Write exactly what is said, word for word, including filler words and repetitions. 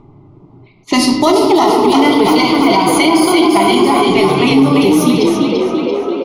Se supone que las ruinas reflejan el ascenso y caída del reino de Siria.